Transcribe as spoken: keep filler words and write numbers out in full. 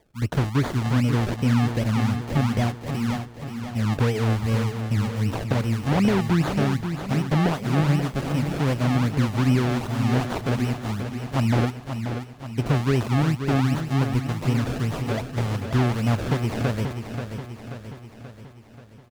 because this is one of those things that I'm going to come back to and go over and, and study. I may do some, I'm not one hundred percent sure if I'm going to do videos on what studies I'm not, because there's one thing in the book of Genesis that I do, and I'll put it for it.